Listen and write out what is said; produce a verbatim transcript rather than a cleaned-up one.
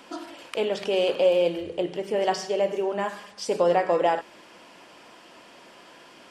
en los que el, el precio de la silla de la tribuna se podrá cobrar.